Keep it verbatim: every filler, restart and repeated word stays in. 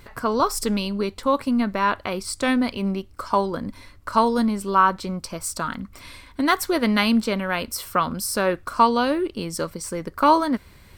Colostomy, we're talking about a stoma in the colon. Colon is large intestine. And that's where the name generates from. So colo is obviously the colon.